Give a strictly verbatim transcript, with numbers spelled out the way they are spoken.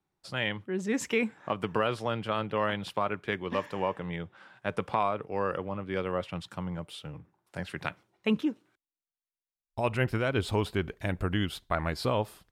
name. Brzezinski. Of the Breslin John Dorian Spotted Pig would love to welcome you at the Pod or at one of the other restaurants coming up soon. Thanks for your time. Thank you. I'll Drink to That is hosted and produced by myself,